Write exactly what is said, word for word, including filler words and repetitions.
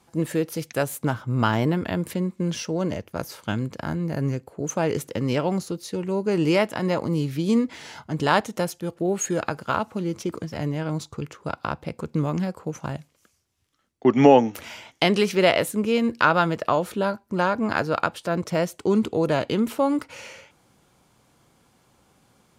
fühlt sich das nach meinem Empfinden schon etwas fremd an. Daniel Kofal ist Ernährungssoziologe, lehrt an der Uni Wien und leitet das Büro für Agrarpolitik und Ernährungskultur A P E C. Guten Morgen, Herr Kofal. Guten Morgen. Endlich wieder essen gehen, aber mit Auflagen, also Abstand, Test und oder Impfung.